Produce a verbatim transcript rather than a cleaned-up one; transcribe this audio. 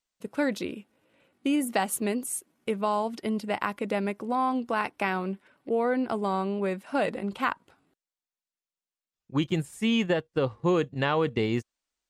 the clergy. These vestments evolved into the academic long black gown worn along with hood and cap. We can see that the hood nowadays